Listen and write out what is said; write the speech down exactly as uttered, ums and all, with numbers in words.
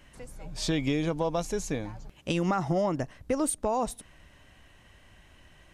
Cheguei e já vou abastecer. Em uma ronda pelos postos